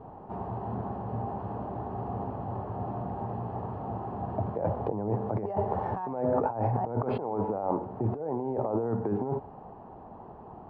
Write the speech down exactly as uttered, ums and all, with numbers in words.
Yeah, can you hear me? Okay. Yes. Hi. My, hi. My question was, um, is there any other business